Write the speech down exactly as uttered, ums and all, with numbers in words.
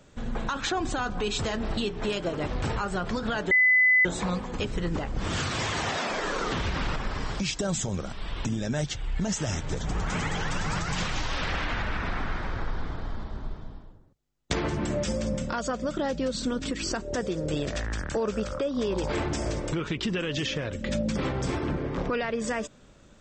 Akşam saat beşdən yeddiyə qədər Azadlıq Radyosu'nun efirində. İşten sonra dinlemek məsləhətdir. Azadlıq Radiosunu Türksat'ta dinleyin. Orbitdə yeri. qırx iki dərəcə şərq. Polarizasiya.